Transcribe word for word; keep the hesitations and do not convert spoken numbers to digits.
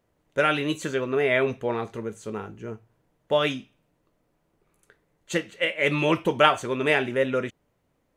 Però all'inizio secondo me è un po' un altro personaggio. Poi cioè, è, è molto bravo, secondo me a livello